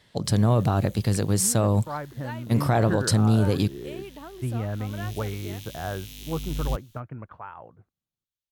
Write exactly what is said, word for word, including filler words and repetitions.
to know about it because it was so incredible to me that you DMing ways as looking sort of like Duncan MacLeod.